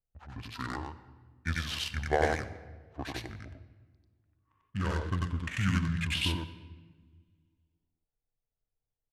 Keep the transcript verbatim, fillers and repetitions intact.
This is fair. It is invaluable for some people. Yeah, I think the key that you just said